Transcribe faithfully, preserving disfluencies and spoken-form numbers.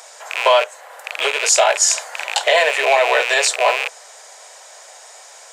but look at the size. And if you want to wear this one,